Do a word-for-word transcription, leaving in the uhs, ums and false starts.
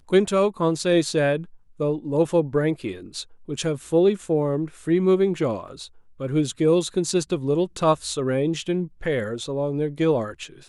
Quinto Conseil said the lophobranchians, which have fully formed, free-moving jaws, but whose gills consist of little tufts arranged in pairs along their gill arches,